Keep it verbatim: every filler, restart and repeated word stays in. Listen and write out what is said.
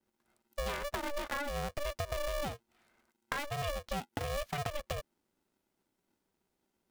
ഞാൻ പറഞ്ഞ ആ നോട്ട് കിട്ടുന്നില്ലേ, അതിലെനിക്ക് റീഫണ്ട് കിട്ടി.